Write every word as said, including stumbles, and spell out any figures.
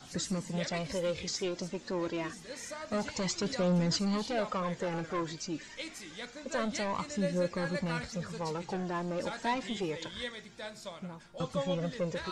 Besmettingen zijn geregistreerd in Victoria. Ook testen twee mensen in hotelquarantaine positief. Het aantal actieve COVID negentien gevallen komt daarmee op vijfenveertig. Nou, op de vierentwintig